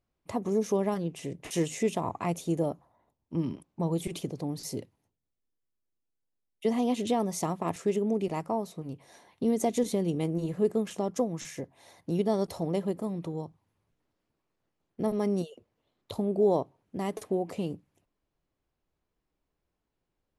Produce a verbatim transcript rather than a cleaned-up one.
它不是说让你只只去找 I T 的，嗯，某个具体的东西。觉得他应该是这样的想法，出于这个目的来告诉你，因为在这些里面你会更受到重视，你遇到的同类会更多。那么你通过 networking，